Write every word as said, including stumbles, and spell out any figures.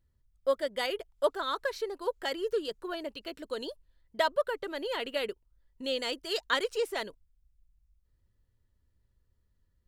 ఒక గైడ్ ఒక ఆకర్షణకు ఖరీదు ఎక్కువైన టిక్కెట్లు కొని, డబ్బు కట్టమని అడిగాడు, నేనైతే అరిచేసాను.